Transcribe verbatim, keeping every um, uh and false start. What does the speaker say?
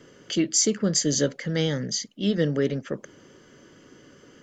Execute sequences of commands, even waiting for